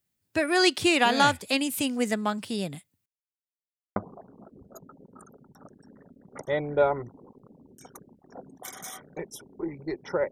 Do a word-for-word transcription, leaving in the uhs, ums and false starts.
But really cute. Yeah. I loved anything with a monkey in it. And um, that's where you get tracked.